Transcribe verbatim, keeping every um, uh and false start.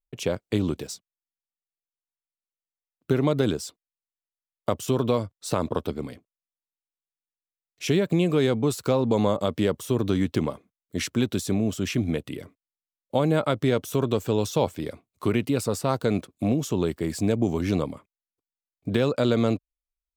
Čia eilutės. Pirma dalis. Absurdo samprotavimai. Šioje knygoje bus kalbama apie absurdo jutimą, išplitusi mūsų šimtmetyje, o ne apie absurdo filosofiją, kuri tiesą sakant mūsų laikais nebuvo žinoma. Dėl element